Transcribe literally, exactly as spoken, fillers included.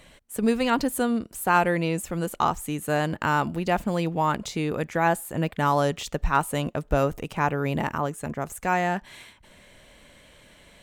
So moving on to some sadder news from this offseason, um, we definitely want to address and acknowledge the passing of both Ekaterina Alexandrovskaya